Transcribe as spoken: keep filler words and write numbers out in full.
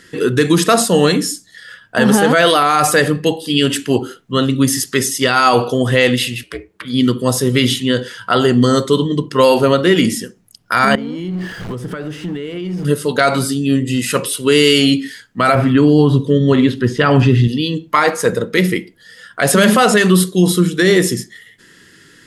degustações. Aí uhum. você vai lá, serve um pouquinho, tipo, uma linguiça especial, com relish de pepino, com uma cervejinha alemã, todo mundo prova, é uma delícia. Aí você faz o chinês, um refogadozinho de chop suey, maravilhoso, com um molhinho especial, um gergelim, pá, etcétera. Perfeito. Aí você vai fazendo os cursos desses,